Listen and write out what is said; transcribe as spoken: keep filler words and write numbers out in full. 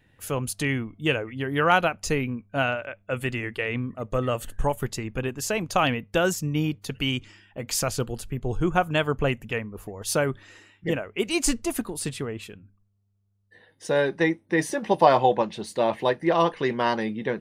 films do, you know, you're, you're adapting uh, a video game, a beloved property, but at the same time, it does need to be accessible to people who have never played the game before. So, you know, it, it's a difficult situation. So they, they simplify a whole bunch of stuff. Like the Arklay Manor, you don't